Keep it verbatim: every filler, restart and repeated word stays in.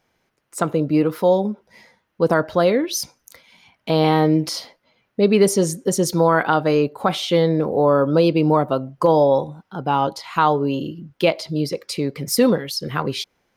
something beautiful with our players. And maybe this is this is more of a question, or maybe more of a goal, about how we get music to consumers and how we